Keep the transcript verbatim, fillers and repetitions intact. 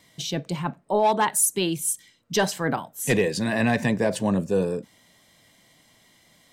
to have all that space just for adults. It is. And, and I think that's one of the